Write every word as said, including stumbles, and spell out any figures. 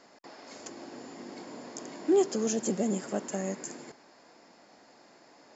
мне тоже тебя не хватает